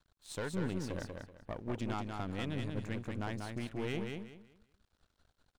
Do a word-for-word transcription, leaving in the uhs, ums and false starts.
Certainly, sir. But would you not come in and have a drink of nice sweet whey?